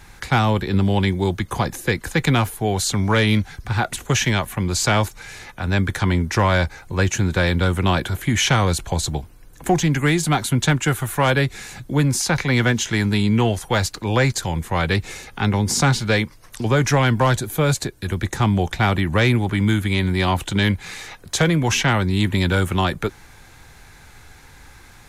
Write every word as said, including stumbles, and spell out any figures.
cloud in the morning will be quite thick, thick enough for some rain, perhaps pushing up from the south, and then becoming drier later in the day and overnight. A few showers possible. fourteen degrees, the maximum temperature for Friday. Winds settling eventually in the northwest late on Friday. And on Saturday, although dry and bright at first, it, it'll become more cloudy. Rain will be moving in in the afternoon, turning more shower in the evening and overnight, but